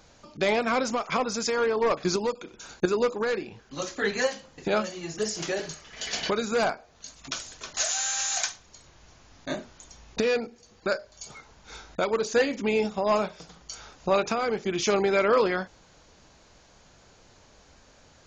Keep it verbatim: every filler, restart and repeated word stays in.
Dan, how does my how does this area look? Does it look does it look ready? Looks pretty good. If yeah. you wanted to use this, you could. What is that? Huh? Dan, that that would have saved me a lot of a lot of time if you'd have shown me that earlier.